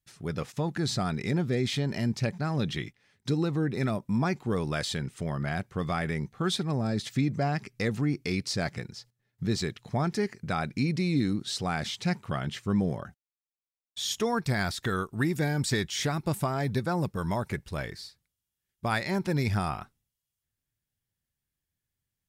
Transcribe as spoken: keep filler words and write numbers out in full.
with a focus on innovation and technology, delivered in a micro-lesson format providing personalized feedback every eight seconds. Visit quantic.edu slash TechCrunch for more. StoreTasker revamps its Shopify developer marketplace. By Anthony Ha.